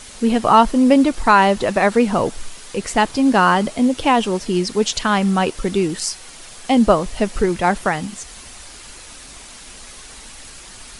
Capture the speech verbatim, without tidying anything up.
We have often been deprived of every hope, except in God and the casualties which time might produce, and both have proved our friends.